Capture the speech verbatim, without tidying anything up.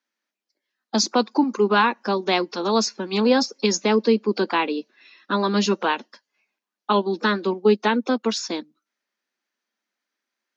Es pot comprovar que el deute de les famílies és deute hipotecari, en la major part, al voltant d'un vuitanta per cent.